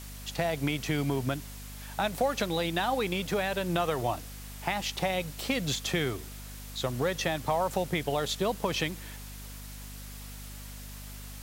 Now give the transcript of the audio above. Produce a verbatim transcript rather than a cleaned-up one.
Hashtag Me Too movement. Unfortunately, now we need to add another one. Hashtag Kids Too. Some rich and powerful people are still pushing